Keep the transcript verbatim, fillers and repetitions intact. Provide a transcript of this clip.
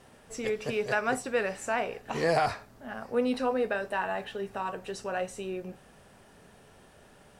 See your teeth. That must have been a sight. Yeah. Uh, when you told me about that, I actually thought of just what I see